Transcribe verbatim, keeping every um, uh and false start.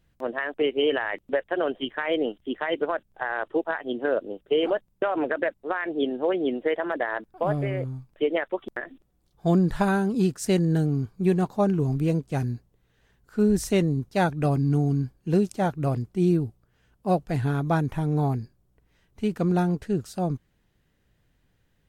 หนทางเทๆหลายแบบถนนสีไข่นี่สีไข่ไปฮอดอ่าภูพระหินเหิบนี่เทหมดจ้อมมันก็แบบว่านหินโหยหินใส่ธรรมดาบ่ได้เสียหยังพวกนี้หนทางอีกเส้นหนึ่งอยู่นครหลวงเวียงจันทน์คือเส้นจากดอนนูนหรือจากดอนติ้วออกไปหาบ้านทางงอนที่กำลังถูกซ่อม